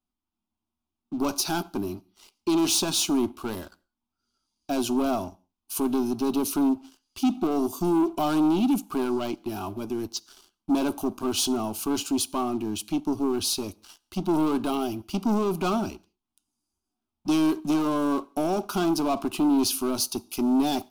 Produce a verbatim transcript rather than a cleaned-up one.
what's happening. Intercessory prayer as well for the, the different people who are in need of prayer right now, whether it's medical personnel, first responders, people who are sick, people who are dying, people who have died. There, there are all kinds of opportunities for us to connect